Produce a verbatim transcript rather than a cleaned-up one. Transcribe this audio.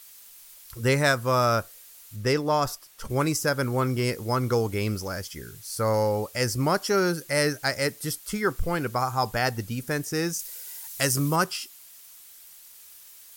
they have uh, they lost twenty-seven one game one goal games last year. So as much as as I just to your point about how bad the defense is, as much